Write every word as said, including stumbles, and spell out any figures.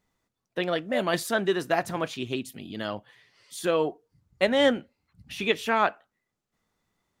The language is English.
thinking like, man, my son did this. That's how much he hates me, you know? So, and then she gets shot.